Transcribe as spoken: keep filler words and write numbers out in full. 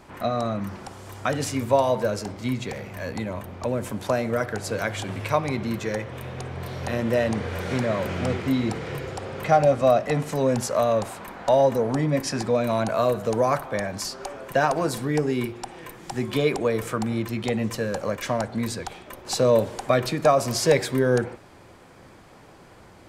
Um, I just evolved as a D J. Uh, you know, I went from playing records to actually becoming a D J. And then, you know, with the kind of uh, influence of all the remixes going on of the rock bands, that was really the gateway for me to get into electronic music. So by two thousand six, we were